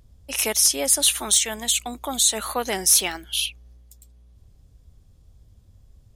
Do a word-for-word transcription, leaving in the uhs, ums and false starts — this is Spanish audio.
Ejercía esas funciones un consejo de ancianos.